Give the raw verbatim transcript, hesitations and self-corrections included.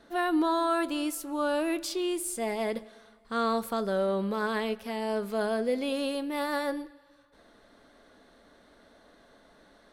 Evermore these words she said, I'll follow my cavalry man.